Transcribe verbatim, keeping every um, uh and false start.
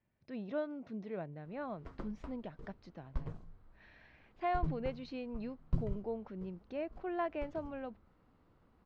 또 이런 분들을 만나면 돈 쓰는 게 아깝지도 않아요. 사연 보내주신 육공공구 님께 콜라겐 선물로